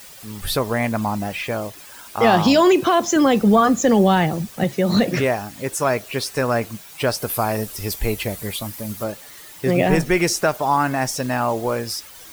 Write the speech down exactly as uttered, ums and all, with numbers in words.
so random on that show. Yeah, um, he only pops in like once in a while, I feel like. Yeah, it's like just to like justify his paycheck or something. But his, his biggest stuff on S N L was